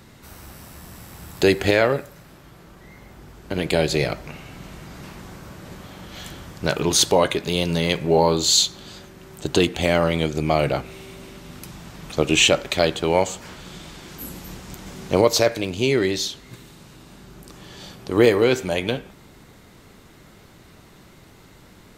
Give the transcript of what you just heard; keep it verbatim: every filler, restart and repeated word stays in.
Depower it, and it goes out. And that little spike at the end there was the depowering of the motor. So I'll just shut the K two off. Now what's happening here is the rare earth magnet